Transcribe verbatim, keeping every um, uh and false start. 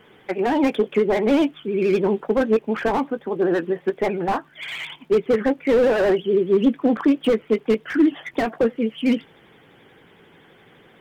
il y a quelques années qui donc propose des conférences autour de, de ce thème-là. Et c'est vrai que euh, j'ai, j'ai vite compris que c'était plus qu'un processus